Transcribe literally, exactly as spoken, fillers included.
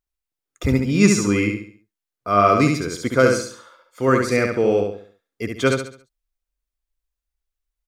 can easily uh, lead to this because, for example, it just